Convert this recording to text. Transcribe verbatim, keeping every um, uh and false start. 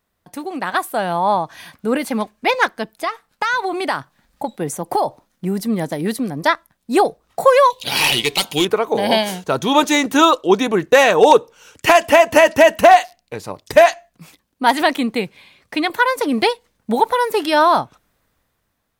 두 곡 나갔어요. 노래 제목 맨 아깝자 따봅니다. 코뿔 쏘코 요즘 여자 요즘 남자 요 코요. 야, 이게 딱 보이더라고. 네. 자, 두 번째 힌트 옷 입을 때 옷 태 태 태 태 태에서 태. 마지막 힌트 그냥 파란색인데 뭐가 파란색이야?